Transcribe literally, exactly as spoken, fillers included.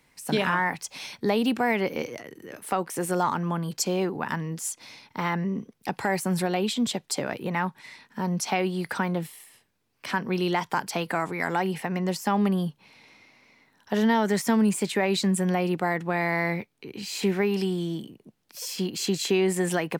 and yeah. art. Ladybird uh, focuses a lot on money too, and um, a person's relationship to it, you know, and how you kind of can't really let that take over your life. I mean, there's so many, I don't know, there's so many situations in Ladybird where she really, she she chooses like a